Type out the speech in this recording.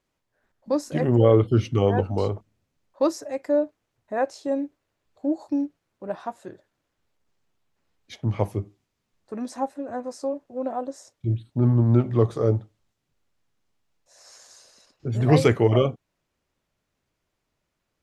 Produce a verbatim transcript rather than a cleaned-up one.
Gib mir Russecke, mal Fischnamen Herd, nochmal. Russecke, Herdchen, Kuchen oder Haffel? Ich nehme Haffel. Du nimmst Haffel einfach so, ohne alles? Nimm, nimm, nimm Loks ein. Das ist die Ist eigentlich, Russecke, oder?